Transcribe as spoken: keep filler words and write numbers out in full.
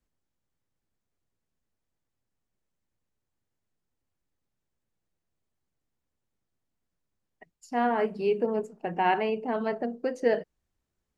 अच्छा, ये तो मुझे पता नहीं था। मतलब कुछ